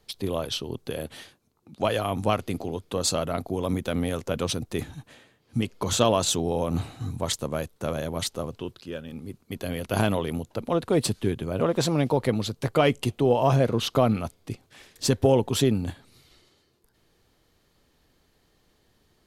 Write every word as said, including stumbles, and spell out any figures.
tilaisuuteen. Vajaan vartin kuluttua saadaan kuulla, mitä mieltä dosentti Mikko Salasuo on vastaväittävä ja vastaava tutkija, niin mit, mitä mieltä hän oli, mutta oletko itse tyytyväinen? Oliko semmoinen kokemus, että kaikki tuo aherrus kannatti, se polku sinne?